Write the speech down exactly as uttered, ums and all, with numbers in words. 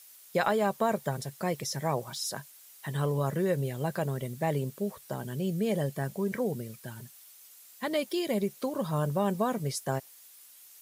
ja ajaa partaansa kaikessa rauhassa. Hän haluaa ryömiä lakanoiden väliin puhtaana niin mieleltään kuin ruumiltaan. Hän ei kiirehdi turhaan, vaan varmistaa,